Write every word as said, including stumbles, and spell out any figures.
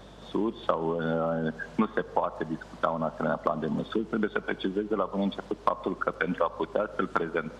sau nu se poate discuta un asemenea plan de măsuri. Trebuie să precizez de la bun început faptul că pentru a putea să-l prezentăm